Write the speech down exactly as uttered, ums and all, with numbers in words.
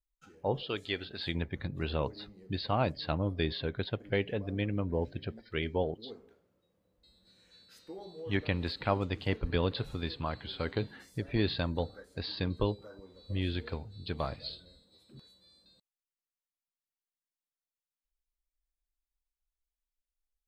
also gives a significant result. Besides, some of these circuits operate at the minimum voltage of three volts. You can discover the capabilities of this microcircuit if you assemble a simple musical device.